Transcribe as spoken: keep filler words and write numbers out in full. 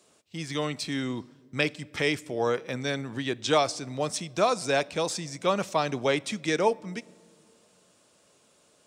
he's going to make you pay for it and then readjust. And once he does that, Kelsey's going to find a way to get open.